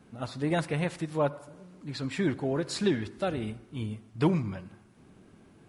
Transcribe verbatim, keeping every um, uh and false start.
Alltså det är ganska häftigt att liksom kyrkoåret slutar i, i domen.